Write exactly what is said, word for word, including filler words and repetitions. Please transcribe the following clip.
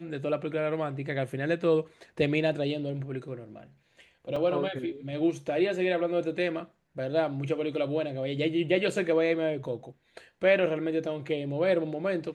de toda la película romántica que al final de todo termina atrayendo a un público normal. Pero bueno, Ok. Mefi, me gustaría seguir hablando de este tema, ¿verdad? Muchas películas buenas que vaya. Ya, ya yo sé que voy a irme a ver Coco, pero realmente tengo que moverme un momento.